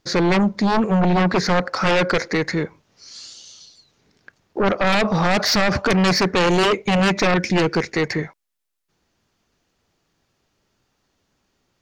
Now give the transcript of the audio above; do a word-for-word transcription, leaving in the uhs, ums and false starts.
वसल्लम तीन उंगलियों के साथ खाया करते थे और आप हाथ साफ करने से पहले इन्हें चाट लिया करते थे।